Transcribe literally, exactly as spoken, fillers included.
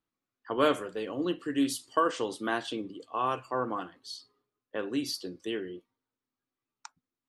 However, they only produce partials matching the odd harmonics, at least in theory.